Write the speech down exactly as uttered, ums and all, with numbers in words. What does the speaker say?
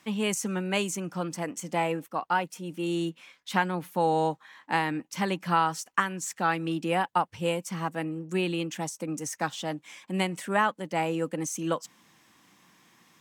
Here's some amazing content today. We've got I T V, Channel four, um, Telecast and Sky Media up here to have a really interesting discussion. And then throughout the day, you're going to see lots